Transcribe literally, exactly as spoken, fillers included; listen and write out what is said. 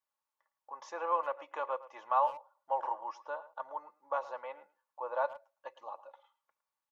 Conserva una pica baptismal molt robusta amb un basament quadrat equilàter.